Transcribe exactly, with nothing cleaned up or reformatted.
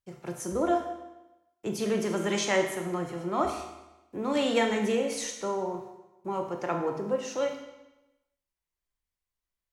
этих процедурах. Эти люди возвращаются вновь и вновь. Ну и я надеюсь, что мой опыт работы большой